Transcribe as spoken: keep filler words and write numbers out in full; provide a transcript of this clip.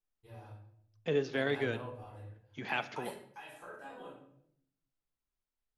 It is very good. You have to. wa- I've heard that one.